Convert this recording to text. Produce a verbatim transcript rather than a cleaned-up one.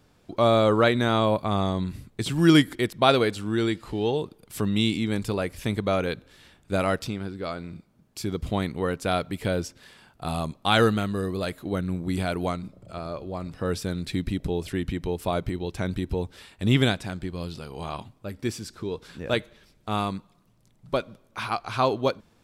Uh, right now, um, it's really, it's, by the way, it's really cool for me even to like think about it, that our team has gotten to the point where it's at, because um, I remember like when we had one, uh, one person, two people, three people, five people, ten people. And even at ten people, I was like, wow, like this is cool. Yeah. Like, um, but how, how, what,